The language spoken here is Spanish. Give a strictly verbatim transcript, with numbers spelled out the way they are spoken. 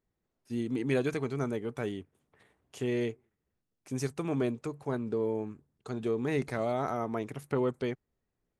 Sí, mi- mira, yo te cuento una anécdota ahí, que, que en cierto momento cuando, cuando yo me dedicaba a Minecraft PvP,